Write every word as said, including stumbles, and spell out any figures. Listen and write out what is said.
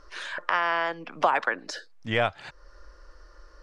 and vibrant. Yeah.